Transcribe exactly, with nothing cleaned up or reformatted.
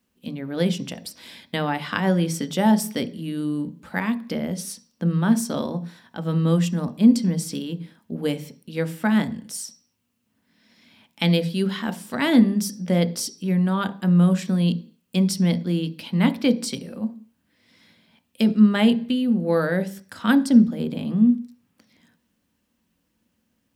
in your relationships. Now, I highly suggest that you practice the muscle of emotional intimacy with your friends. And if you have friends that you're not emotionally intimately connected to, it might be worth contemplating